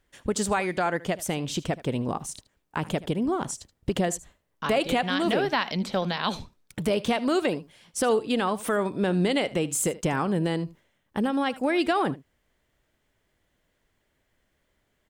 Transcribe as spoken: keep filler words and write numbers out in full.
which is why your daughter kept saying she kept getting lost. I kept getting lost because they kept moving. I did not know that until now. They kept moving. So, you know, for a minute they'd sit down and then, and I'm like, where are you going?